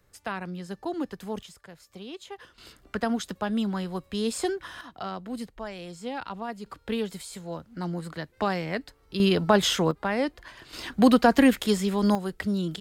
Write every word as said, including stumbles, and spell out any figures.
старым языком. Это творческая встреча, потому что помимо его песен э, будет поэзия. А Вадик, прежде всего, на мой взгляд, поэт и большой поэт. Будут отрывки из его новой книги.